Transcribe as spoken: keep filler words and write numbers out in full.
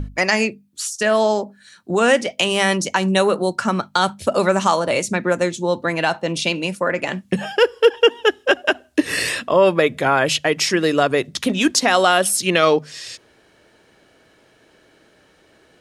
And I still would. And I know it will come up over the holidays. My brothers will bring it up and shame me for it again. Oh, my gosh. I truly love it. Can you tell us, you know,